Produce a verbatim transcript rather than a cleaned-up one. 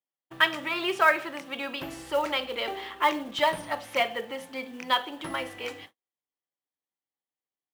I'm really sorry for this video being so negative. I'm just upset that this did nothing to my skin.